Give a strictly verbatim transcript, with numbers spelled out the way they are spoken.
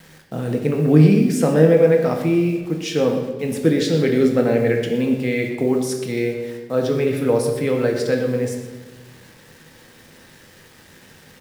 uh, लेकिन वही समय में मैंने काफ़ी कुछ इंस्पिरेशनल uh, वीडियोस बनाए मेरे ट्रेनिंग के, कोट्स के, uh, जो मेरी फ़िलॉसफी और लाइफस्टाइल जो मैंने